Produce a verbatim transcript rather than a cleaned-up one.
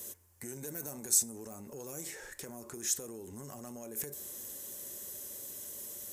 Gündeme damgasını vuran olay Kemal Kılıçdaroğlu'nun ana muhalefet